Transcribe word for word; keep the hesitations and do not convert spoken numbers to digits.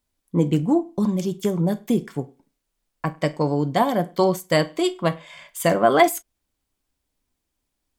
На бегу он налетел на тыкву. От такого удара толстая тыква сорвалась